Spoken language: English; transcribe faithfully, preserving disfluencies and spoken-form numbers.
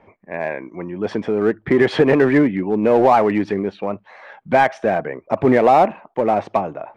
And when you listen to the Rick Peterson interview, you will know why we're using this one. Backstabbing. Apuñalar por la espalda.